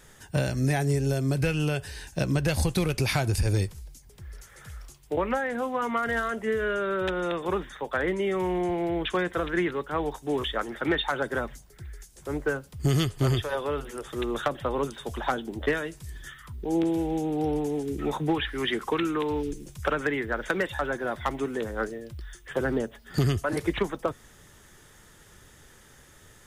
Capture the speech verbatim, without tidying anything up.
يعني مدى مدى خطورة الحادث هذا؟ والله هو معناها عندي غرز فوق عيني وشوية ترذريز وكهو خبوش، يعني ما فماش حاجة جراف، فهمت؟ شوية غرز في الخبصة، غرز فوق الحاجب نتاعي وخبوش في وجهي الكل وترذريز، يعني فماش حاجة جراف الحمد لله، يعني سلامات. يعني كي تشوف التص